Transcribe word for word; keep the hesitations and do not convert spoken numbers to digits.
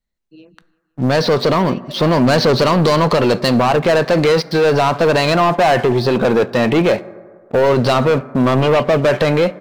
मैं सोच रहा हूँ, सुनो मैं सोच रहा हूँ दोनों कर लेते हैं। बाहर क्या रहता है, गेस्ट जहां तक रहेंगे ना वहां पे आर्टिफिशियल कर देते हैं, ठीक है। और जहाँ पे मम्मी पापा बैठेंगे